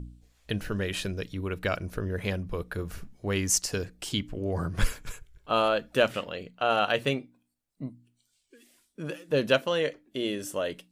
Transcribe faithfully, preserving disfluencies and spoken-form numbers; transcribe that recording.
information that you would have gotten from your handbook of ways to keep warm. uh, definitely. Uh, I think th- there definitely is like